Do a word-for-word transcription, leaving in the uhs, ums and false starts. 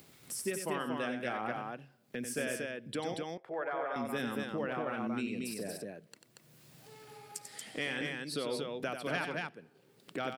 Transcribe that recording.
stiff-armed that God and said, don't, don't pour it out on them, them, pour it out on me instead. And, and so, so that's, that's what happened. God